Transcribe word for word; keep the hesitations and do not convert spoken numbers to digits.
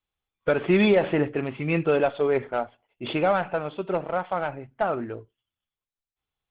Percibías el estremecimiento de las ovejas, y llegaban hasta nosotros ráfagas de establo.